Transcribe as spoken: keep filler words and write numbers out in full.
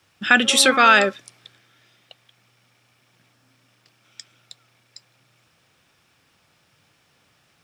How did you survive?